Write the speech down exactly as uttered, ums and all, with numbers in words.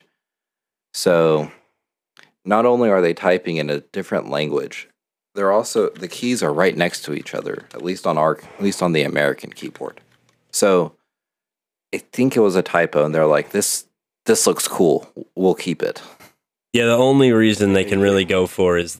So not only are they typing in a different language, they're also, the keys are right next to each other, at least on our, at least on the American keyboard. So I think it was a typo, and they're like, this, this looks cool. We'll keep it. Yeah, the only reason they can really go for is